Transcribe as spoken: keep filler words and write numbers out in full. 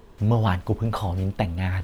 เมื่อวานกูเพิ่งขอมิ้นแต่งงาน